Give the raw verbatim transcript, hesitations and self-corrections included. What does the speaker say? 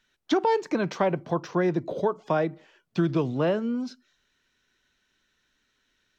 Joe Biden's going to try to portray the court fight through the lens